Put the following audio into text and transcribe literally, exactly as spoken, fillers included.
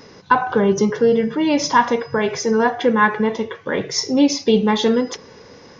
Upgrades included rheostatic brakes and electromagnetic brakes, new speed measurement